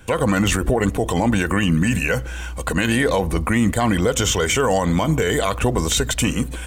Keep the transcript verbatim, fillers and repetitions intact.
Zuckerman is reporting for Columbia Green Media. A committee of the Greene County Legislature on Monday, October the sixteenth,